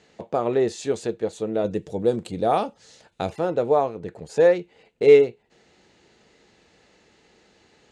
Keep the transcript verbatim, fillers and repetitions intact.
parler sur cette personne-là des problèmes qu'il a, afin d'avoir des conseils et